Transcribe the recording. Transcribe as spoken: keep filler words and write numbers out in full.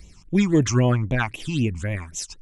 We were drawing back. He advanced.